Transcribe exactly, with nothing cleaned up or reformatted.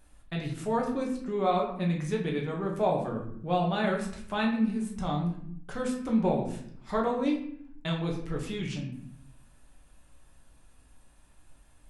And he forthwith drew out and exhibited a revolver, while Mirst, finding his tongue, cursed them both, heartily and with profusion.